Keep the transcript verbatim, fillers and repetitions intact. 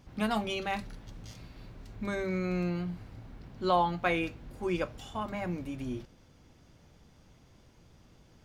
งั้นเอางี้ไหมมึงลองไปคุยกับพ่อแม่มึงดีๆ